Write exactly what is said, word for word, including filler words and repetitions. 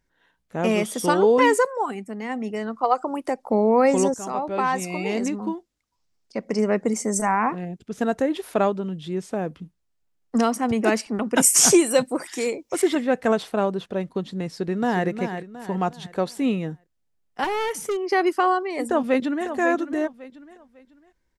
Caso É, você só não soe, pesa muito, né, amiga? Não coloca muita coisa, colocar um só o papel básico mesmo, higiênico. que é pre- vai precisar. É, tô pensando até ir de fralda no dia, sabe? Nossa, amiga, eu acho que não precisa, porque. Você já viu aquelas fraldas para incontinência urinária, que é formato de calcinha? Ah, sim, já vi falar Então, mesmo. vende no mercado dele.